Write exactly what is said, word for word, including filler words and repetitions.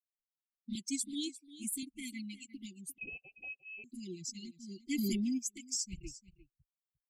Matxismoa gizartearen egituregizko eta salatu dute feministek sarri.